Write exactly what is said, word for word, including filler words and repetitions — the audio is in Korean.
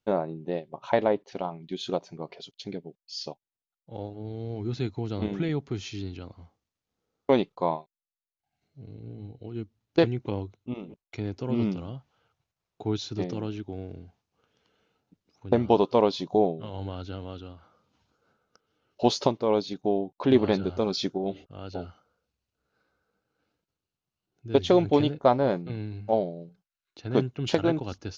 아닌데 막 하이라이트랑 뉴스 같은 거 계속 챙겨보고 있어. 어, 요새 그거잖아. 음, 플레이오프 시즌이잖아. 그러니까. 어, 어제 근데 보니까 음, 걔네 음, 떨어졌더라. 골스도 네, 떨어지고 누구냐? 덴버도 떨어지고 어, 맞아, 맞아, 보스턴 떨어지고 클리브랜드 맞아, 떨어지고. 어. 맞아. 근데 근데 최근 나는 걔네, 보니까는 음, 어, 그 쟤는 좀 잘할 최근 것 같았어.